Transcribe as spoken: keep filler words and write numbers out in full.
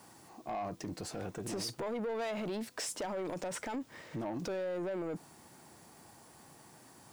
a týmto sa ja tak... Cez pohybové hry k vzťahovým otázkam. No. To je zaujímavé.